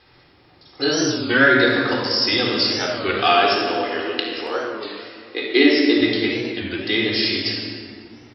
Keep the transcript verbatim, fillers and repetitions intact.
This is very difficult to see unless you have good eyes and know what you're looking for. It is indicated in the data sheet